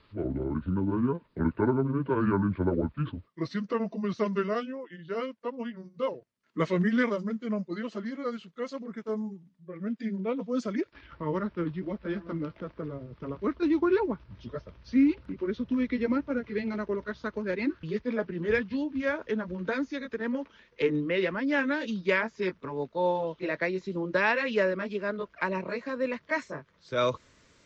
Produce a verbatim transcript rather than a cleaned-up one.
La vecina de allá, al estar la camioneta, ella le echa el agua al piso. Recién estamos comenzando el año y ya estamos inundados. Las familias realmente no han podido salir de su casa porque están realmente inundadas, no pueden salir. Ahora hasta llegó hasta allá, hasta la, hasta, hasta, la, hasta la puerta llegó el agua. ¿En su casa? Sí, y por eso tuve que llamar para que vengan a colocar sacos de arena. Y esta es la primera lluvia en abundancia que tenemos en media mañana y ya se provocó que la calle se inundara y además llegando a las rejas de las casas. O sea,